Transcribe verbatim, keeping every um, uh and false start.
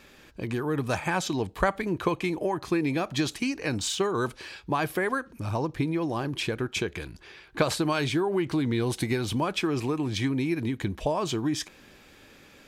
And get rid of the hassle of prepping, cooking, or cleaning up. Just heat and serve. My favorite, the jalapeno lime cheddar chicken. Customize your weekly meals to get as much or as little as you need, and you can pause or reschedule.